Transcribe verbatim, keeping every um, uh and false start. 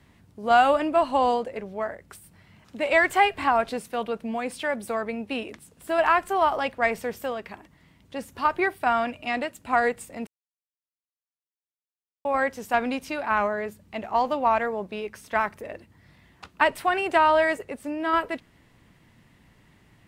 Lo and behold, it works. The airtight pouch is filled with moisture-absorbing beads, so it acts a lot like rice or silica. Just pop your phone and its parts into four to seventy-two hours, and all the water will be extracted. At twenty dollars, it's not the